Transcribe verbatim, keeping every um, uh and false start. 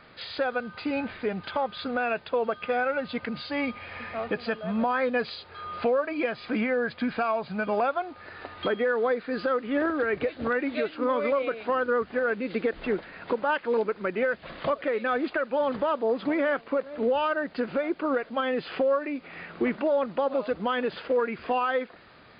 seventeenth in Thompson, Manitoba, Canada. As you can see, it's at minus forty. Yes, the year is two thousand eleven. My dear wife is out here uh, getting ready. Just go a little bit farther out there. I need to get you, go back a little bit, my dear. Okay, now you start blowing bubbles. We have put water to vapor at minus forty. We've blown bubbles at minus forty-five.